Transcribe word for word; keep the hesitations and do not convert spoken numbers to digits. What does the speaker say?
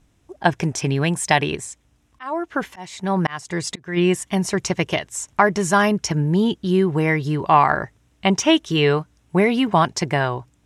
of continuing studies. Our professional master's degrees and certificates are designed to meet you where you are and take you where you want to go.